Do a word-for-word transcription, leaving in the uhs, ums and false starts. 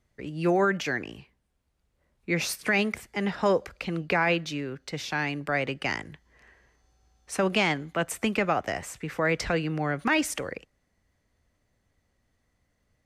your journey. Your strength and hope can guide you to shine bright again. So again, let's think about this before I tell you more of my story.